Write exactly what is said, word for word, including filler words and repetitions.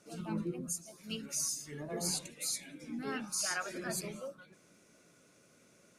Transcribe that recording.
The dumplings that makes her stew so nice. So good.